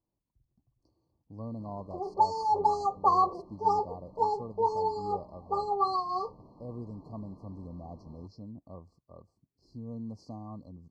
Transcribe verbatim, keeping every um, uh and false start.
learning all that stuff and uh, speaking about it, and sort of this idea of like everything coming from the imagination of, of hearing the sound and